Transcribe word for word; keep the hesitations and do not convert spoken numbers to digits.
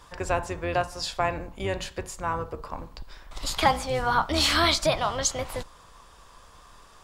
gesagt, sie will, dass das Schwein ihren Spitznamen bekommt. Ich kann es mir überhaupt nicht vorstellen ohne Schnitzel.